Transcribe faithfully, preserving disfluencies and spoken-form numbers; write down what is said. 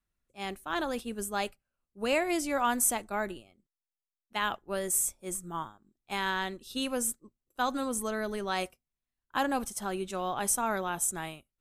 And finally, he was like, where is your on-set guardian? That was his mom. And he was, Feldman was literally like, I don't know what to tell you, Joel. I saw her last night.